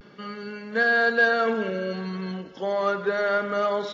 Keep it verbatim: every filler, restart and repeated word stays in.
لَهُمْ قَدَمَ